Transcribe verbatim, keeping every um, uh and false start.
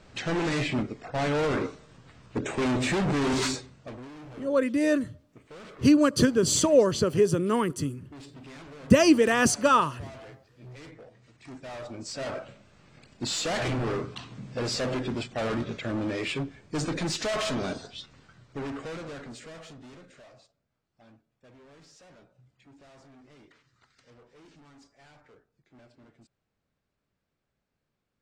determination of the priority between two groups of... You know what he did? He went to the source of his anointing. David asked God. In April of two thousand seven. The second group that is subject to this priority determination is the construction lenders, who recorded their construction deed of trust on February seventh, two thousand eight, over eight months after the commencement of construction.